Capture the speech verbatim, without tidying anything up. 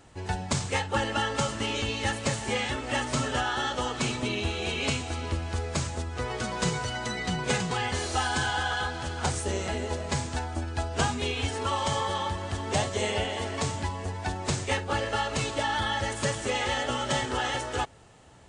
Que vuelvan los días que siempre a su lado viví. Que vuelva a ser lo mismo de ayer. Que vuelva a brillar ese cielo de nuestro